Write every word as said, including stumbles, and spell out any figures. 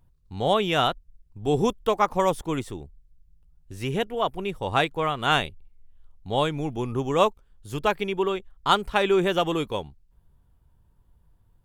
মই ইয়াত বহুত টকা খৰচ কৰিছো, যিহেতু আপুনি সহায় কৰা নাই, মই মোৰ বন্ধুবোৰক জোতা কিনিবলৈ আন ঠাইলৈহে যাবলৈ ক'ম।